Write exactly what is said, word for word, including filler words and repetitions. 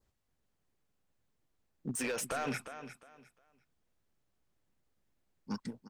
Desgastado?